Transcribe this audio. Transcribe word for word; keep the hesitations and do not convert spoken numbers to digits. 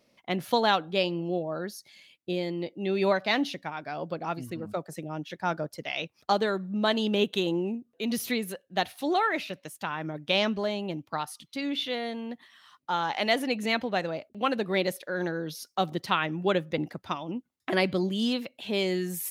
and full out gang wars in New York and Chicago, but obviously mm-hmm. we're focusing on Chicago today. Other money-making industries that flourish at this time are gambling and prostitution. Uh, and as an example, by the way, one of the greatest earners of the time would have been Capone. And I believe his